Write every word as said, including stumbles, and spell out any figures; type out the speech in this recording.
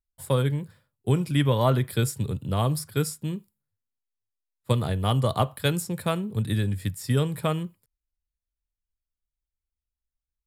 folgen und liberale Christen und Namenschristen voneinander abgrenzen kann und identifizieren kann.